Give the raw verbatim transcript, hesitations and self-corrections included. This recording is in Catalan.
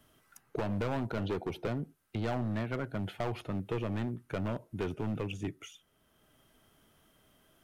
Quan veuen que ens hi acostem, hi ha un negre que ens fa ostentosament que no des d'un dels jeeps.